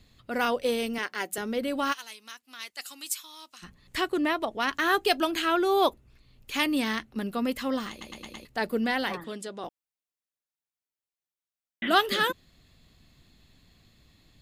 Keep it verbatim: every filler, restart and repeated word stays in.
เราเองอ่ะอาจจะไม่ได้ว่าอะไรมากมายแต่เขาไม่ชอบอ่ะถ้าคุณแม่บอกว่าอ้าวเก็บรองเท้าลูกแค่เนี้ยมันก็ไม่เท่าไหร่แต่คุณแม่หลายคนจะบอกรองเท้า